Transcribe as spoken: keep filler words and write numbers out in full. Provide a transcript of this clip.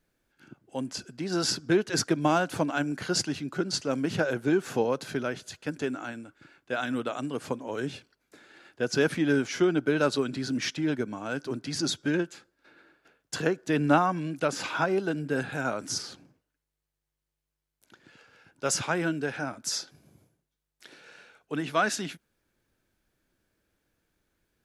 Und dieses Bild ist gemalt von einem christlichen Künstler, Michael Wilford. Vielleicht kennt den ein, der ein oder andere von euch. Der hat sehr viele schöne Bilder so in diesem Stil gemalt. Und dieses Bild trägt den Namen Das heilende Herz. Das heilende Herz. Und ich weiß nicht,